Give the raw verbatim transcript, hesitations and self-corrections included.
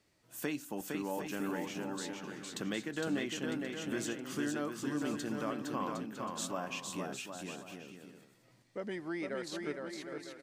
Faithful through all generations. To make a donation, visit clearnote bloomington dot com slash give. Let me read our scripture.